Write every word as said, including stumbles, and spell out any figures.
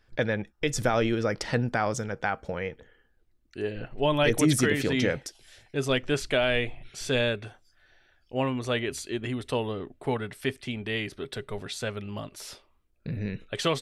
and then its value is like ten thousand at that point. Yeah. Well, like it's what's easy crazy to feel gypped. Is like this guy said, one of them was like, it's, it, he was told to quoted fifteen days, but it took over seven months. Mm-hmm. Like, so